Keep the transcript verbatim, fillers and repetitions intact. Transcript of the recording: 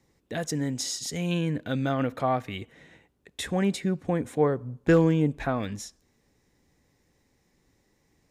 That's an insane amount of coffee. twenty-two point four billion pounds.